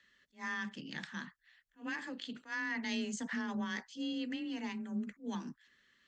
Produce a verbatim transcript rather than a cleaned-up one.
ยากอย่างเงี้ยค่ะเพราะว่าเขาคิดว่าในสภาวะที่ไม่มีแรงโน้มถ่วง